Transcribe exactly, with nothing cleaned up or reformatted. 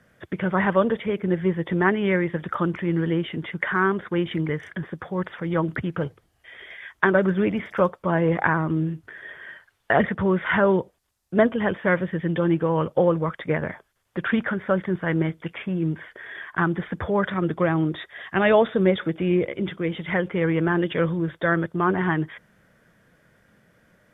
because I have undertaken a visit to many areas of the country in relation to CALM's waiting lists and supports for young people. And I was really struck by, um, I suppose, how mental health services in Donegal all work together. The three consultants I met, the teams, um, the support on the ground. And I also met with the Integrated Health Area Manager, who is Dermot Monaghan.